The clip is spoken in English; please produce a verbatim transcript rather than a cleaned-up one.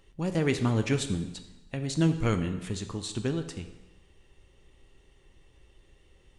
Where there is maladjustment, there is no permanent physical stability.